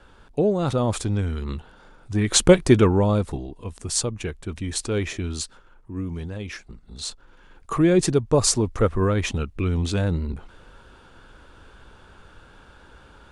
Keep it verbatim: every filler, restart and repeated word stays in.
All that afternoon, the expected arrival of the subject of Eustatia's ruminations created a bustle of preparation at Bloom's End.